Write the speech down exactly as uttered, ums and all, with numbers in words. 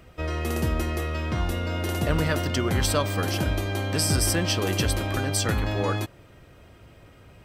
And we have the do-it-yourself version. This is essentially just the printed circuit board